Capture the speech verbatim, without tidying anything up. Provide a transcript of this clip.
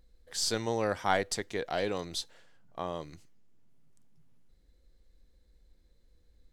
similar high ticket items, um,